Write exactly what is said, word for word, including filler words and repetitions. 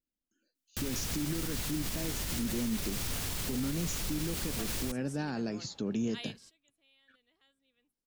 Su estilo resulta estridente, con un estilo que recuerda a la historieta.